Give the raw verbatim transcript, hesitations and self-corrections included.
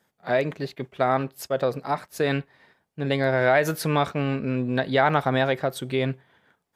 eigentlich geplant, zwanzig achtzehn eine längere Reise zu machen, ein Jahr nach Amerika zu gehen